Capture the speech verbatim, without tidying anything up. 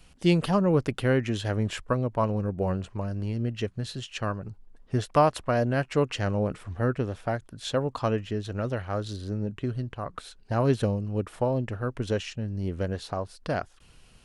The encounter with the carriages having sprung upon Winterbourne's mind the image of Missus Charman, his thoughts by a natural channel went from her to the fact that several cottages and other houses in the two Hintocks, now his own, would fall into her possession in the event of South's death.